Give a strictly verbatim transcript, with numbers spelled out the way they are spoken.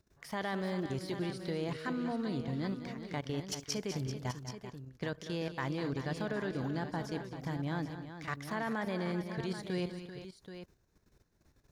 사람은 예수 그리스도의 한 몸을 이루는 각각의 지체들입니다. 그렇기에 만일 우리가 서로를 용납하지 못하면 각 사람 안에는 그리스도의